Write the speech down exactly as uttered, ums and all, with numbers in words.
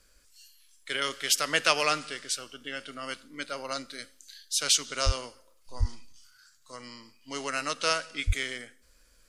Creo que esta meta volante, que es auténticamente una meta volante, se ha superado con, con muy buena nota y que